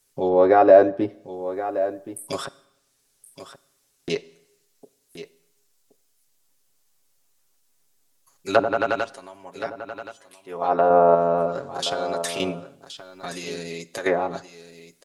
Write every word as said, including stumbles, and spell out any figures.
ووجع لي قلبي ووجع لي قلبي وخ... وخ... ي- ي- لا لا لا لا لا تنمر، لا لا لا لا لا تنمر. وعلى عشان انا تخين، عشان انا قعد تخين يتريق على